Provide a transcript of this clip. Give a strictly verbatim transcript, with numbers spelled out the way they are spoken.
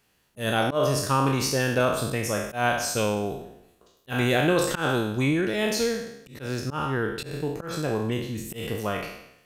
And I love his comedy stand-ups and things like that. So, I mean, I know it's kind of a weird answer because it's not your typical person that would make you think of like